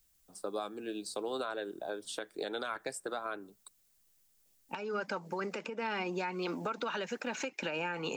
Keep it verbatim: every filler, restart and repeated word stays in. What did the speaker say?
فبعمل الصالون على ال- على الشكل، يعني انا عكست بقى عني. ايوه، طب وانت كده يعني برضو على فكرة فكرة يعني